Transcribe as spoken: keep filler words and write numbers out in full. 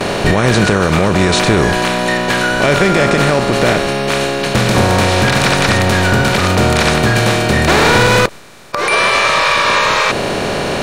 Why isn't there a Morbius two? I think I can help with that.